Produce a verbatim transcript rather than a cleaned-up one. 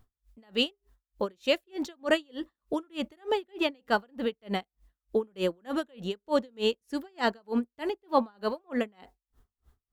நவீன், ஒரு ஷெஃப் என்ற முறையில் உன்னுடைய திறமைகள் என்னை கவர்ந்து விட்டன. உன்னுடைய உணவுகள் எப்போதுமே சுவையாகவும் தனித்துவமாகவும் உள்ளன.